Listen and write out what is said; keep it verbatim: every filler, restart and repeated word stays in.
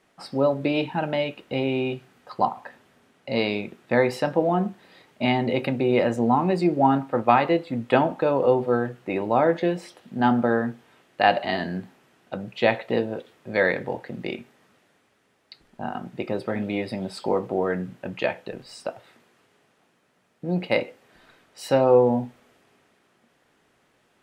will be how to make a clock. A very simple one, and it can be as long as you want, provided you don't go over the largest number that an objective variable can be, um, because we're going to be using the scoreboard objective stuff. Okay, so